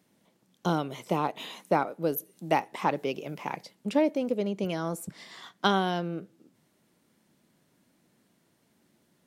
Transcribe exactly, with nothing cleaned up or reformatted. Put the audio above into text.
Um, that, that was, that had a big impact. I'm trying to think of anything else. Um,